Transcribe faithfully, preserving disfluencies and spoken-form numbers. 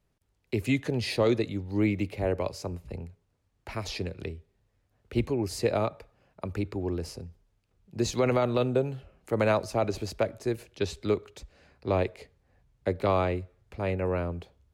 If you can show that you really care about something passionately, people will sit up and people will listen. This run around London, from an outsider's perspective, just looked like a guy playing around.